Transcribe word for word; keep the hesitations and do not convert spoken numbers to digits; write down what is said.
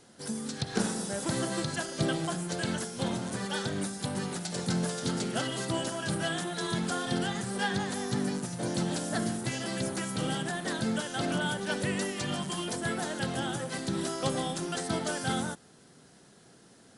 Me gusta escuchar la voz de las montañas y los colores del atardecer, sentir en mis pies la arena de la playa y lo dulce de la calle como un beso de la...